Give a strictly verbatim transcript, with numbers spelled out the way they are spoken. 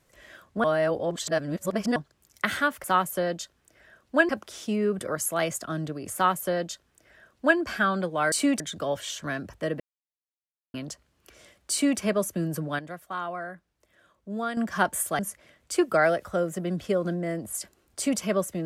A half sausage, one cup cubed or sliced andouille sausage, one pound large two Gulf shrimp that have been cleaned, two tablespoons Wonder flour, one cup slice, two garlic cloves have been peeled and minced, two tablespoons